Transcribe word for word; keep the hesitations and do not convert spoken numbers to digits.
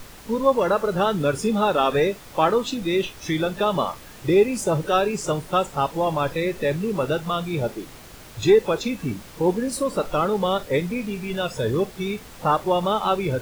પૂર્વ વડાપ્રધાન નરસિંહા રાવે પાડોશી દેશ શ્રીલંકામાં ડેરી સહકારી સંસ્થા સ્થાપવા માટે તેમની મદદ માંગી હતી, જે પછીથી ઓગણીસો સત્તાણુંમાં એનડીડીબીના સહયોગથી સ્થાપવામાં આવી હતી.